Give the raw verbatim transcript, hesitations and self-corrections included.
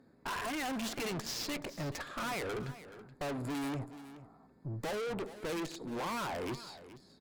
I am just getting sick and tired of the bold-faced lies